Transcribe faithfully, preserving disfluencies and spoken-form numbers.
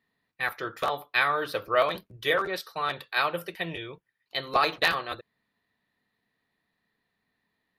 After twelve hours of rowing, Darius climbed out of the canoe and lied down on the